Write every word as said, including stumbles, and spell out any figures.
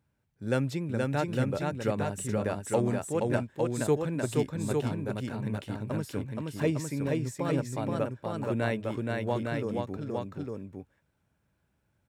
ꯂꯝꯖꯤꯡ-ꯂꯝꯇꯥꯛꯈꯤꯕ ꯗ꯭ꯔꯃꯥꯁꯤꯡꯗ ꯑꯎꯟꯄꯣꯠꯅ ꯁꯣꯛꯍꯟꯕꯒꯤ ꯃꯇꯥꯡ ꯑꯃꯁꯨꯡ ꯍꯩꯁꯤꯡꯅ ꯅꯨꯄꯥꯅ ꯄꯥꯟꯕ ꯈꯨꯟꯅꯥꯏꯒꯤ ꯋꯥꯈꯜꯂꯣꯟꯕꯨ